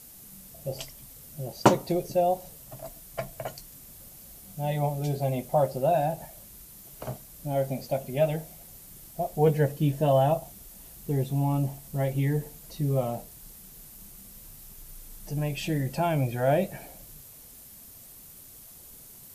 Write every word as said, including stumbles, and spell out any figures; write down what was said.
just it'll stick to itself. Now you won't lose any parts of that. Now everything's stuck together. Oh, Woodruff key fell out. There's one right here to uh, to make sure your timing's right.